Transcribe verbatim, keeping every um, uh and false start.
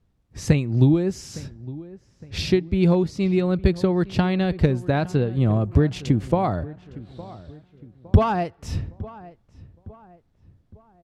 Saint Louis, Saint Louis Saint should be hosting the Olympics over China because that's a you know a bridge too far. But